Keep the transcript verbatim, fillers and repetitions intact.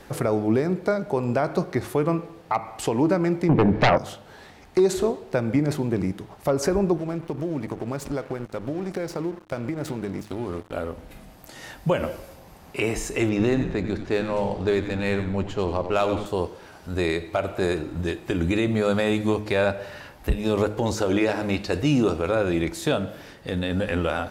fraudulenta con datos que fueron absolutamente inventados. Eso también es un delito. Falsear un documento público, como es la cuenta pública de salud, también es un delito. Seguro, claro. Bueno, es evidente que usted no debe tener muchos aplausos de parte de, del gremio de médicos que ha tenido responsabilidades administrativas, ¿verdad?, de dirección en, en, en la